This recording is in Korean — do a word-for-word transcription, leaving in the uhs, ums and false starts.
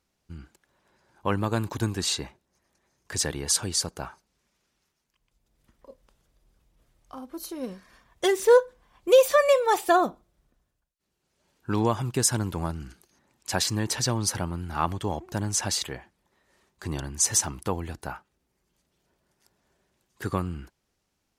음, 얼마간 굳은 듯이 그 자리에 서 있었다. 어, 아버지. 은수, 네 손님 왔어. 루와 함께 사는 동안 자신을 찾아온 사람은 아무도 없다는 사실을 그녀는 새삼 떠올렸다. 그건